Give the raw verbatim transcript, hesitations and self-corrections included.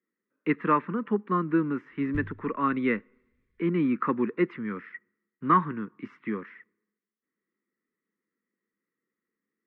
Etrafına toplandığımız hizmet-i Kur'aniye eneyi kabul etmiyor, nahnu istiyor.